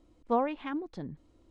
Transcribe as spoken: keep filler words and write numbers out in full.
Laurie Hamilton,